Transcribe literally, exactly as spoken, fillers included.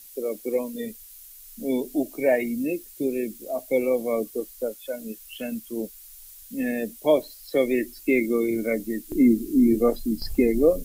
obrony Ukrainy, który apelował o dostarczanie sprzętu postsowieckiego i, radziec- i, i rosyjskiego.